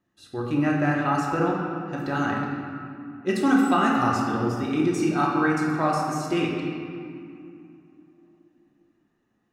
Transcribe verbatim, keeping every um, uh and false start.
working at that hospital have died. It's one of five hospitals the agency operates across the state.